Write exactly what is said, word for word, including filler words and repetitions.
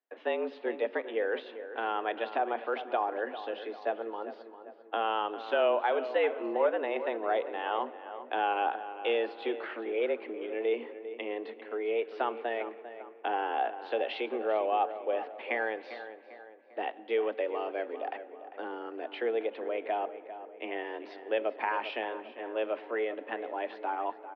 things through different years. Um, I just had my first daughter, so she's seven months. Um, so I would say more than anything right now uh, is to create a community and to create something uh, so that she can grow up with parents that do what they love every day, um, that truly get to wake up and live a passion and live a free, independent lifestyle.